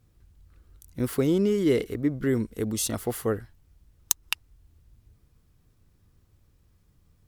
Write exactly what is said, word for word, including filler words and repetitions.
Mfonyin yi yɛ Abibirem abusua fofor.